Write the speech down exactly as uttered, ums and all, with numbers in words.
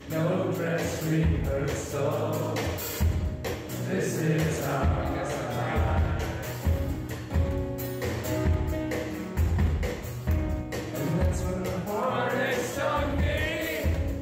No dress rehearsal. This is our life. And that's when the heart is stung me.